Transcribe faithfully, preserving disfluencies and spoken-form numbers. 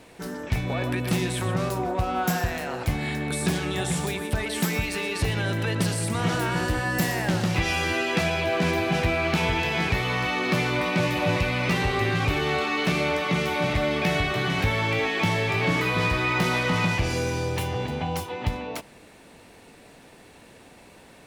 Wipe your tears for a while, but soon your sweet face freezes in a bitter smile.